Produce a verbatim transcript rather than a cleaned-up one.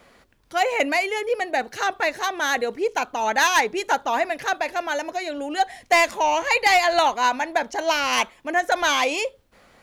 เคยเห็นไหมเรื่องที่มันแบบข้ามไปข้ามมาเดี๋ยวพี่ตัดต่อได้พี่ตัดต่อให้มันข้ามไปข้ามมาแล้วมันก็ยังรู้เรื่องแต่ขอให้ไดอะล็อกอ่ะมันแบบฉลาดมันทันสมัย